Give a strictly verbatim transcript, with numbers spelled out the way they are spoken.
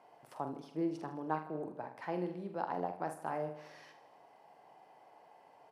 von Ich will nicht nach Monaco über Keine Liebe, I Like My Style.